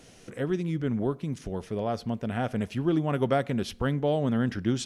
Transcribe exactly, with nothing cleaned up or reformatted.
Everything you've been working for for the last month and a half, and if you really want to go back into spring ball when they're introducing